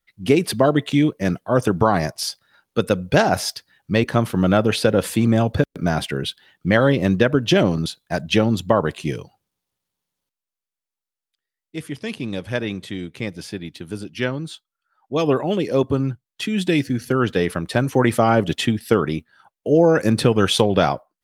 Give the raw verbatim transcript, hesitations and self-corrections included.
Gates Barbecue, and Arthur Bryant's. But the best may come from another set of female pit masters, Mary and Deborah Jones at Jones Barbecue. If you're thinking of heading to Kansas City to visit Jones, well, they're only open Tuesday through Thursday from ten forty-five to two thirty or until they're sold out.